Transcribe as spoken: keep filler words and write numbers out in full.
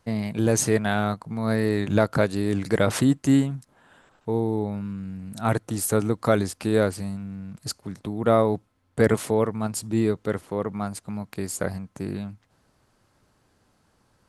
eh, la escena como de la calle del graffiti o mm, artistas locales que hacen escultura o performance, video performance, como que esta gente